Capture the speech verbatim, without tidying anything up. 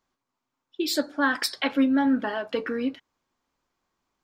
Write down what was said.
He suplexed every member of the group.